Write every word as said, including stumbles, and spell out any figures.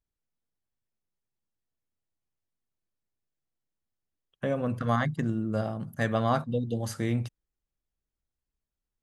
ايوه، ما انت معاك ال... هيبقى معاك برضه مصريين.